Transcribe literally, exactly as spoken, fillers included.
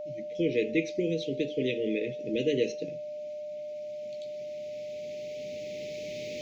du projet d'exploration pétrolière en mer à Madagascar.